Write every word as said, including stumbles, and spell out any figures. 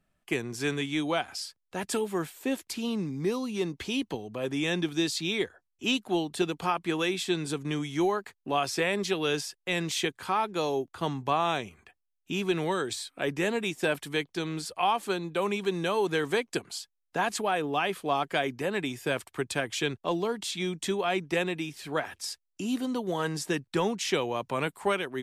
Americans in the U S That's over fifteen million people by the end of this year, equal to the populations of New York, Los Angeles, and Chicago combined. Even worse, identity theft victims often don't even know they're victims. That's why LifeLock Identity Theft Protection alerts you to identity threats, even the ones that don't show up on a credit report.